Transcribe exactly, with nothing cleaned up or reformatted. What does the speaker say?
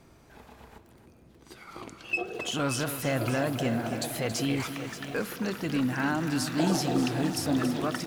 Joseph Verdler, genannt Fatty, öffnete den Hahn des riesigen hölzernen Bottichs